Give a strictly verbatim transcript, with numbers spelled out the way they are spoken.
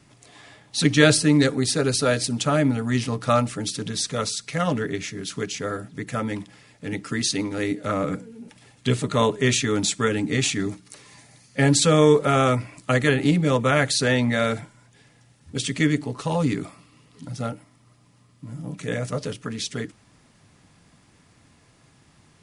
suggesting that we set aside some time in the regional conference to discuss calendar issues, which are becoming an increasingly uh, difficult issue and spreading issue. And so uh, I got an email back saying, uh, Mister Kubik will call you. I thought, okay, I thought that's pretty straight.